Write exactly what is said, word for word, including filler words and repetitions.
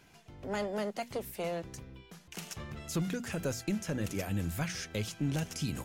Mein, mein Deckel fehlt. Zum Glück hat das Internet ihr einen waschechten Latino